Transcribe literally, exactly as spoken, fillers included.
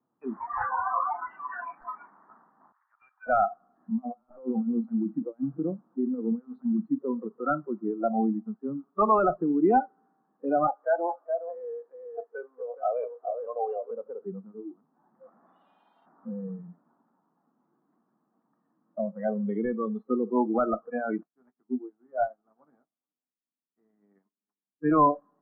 comer un sanguchito adentro, irnos a comer un sanguchito a un restaurante, porque la movilización solo de la seguridad era más caro, caro eh, eh, hacerlo. A ver, a ver, no lo voy a volver a hacer así, no se preocupen. Eh, vamos a sacar un decreto donde solo puedo ocupar las tres habitaciones que ocupo hoy día en la moneda. Eh, pero